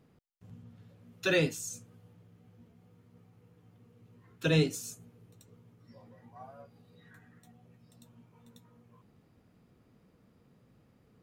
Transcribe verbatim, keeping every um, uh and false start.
tres, tres,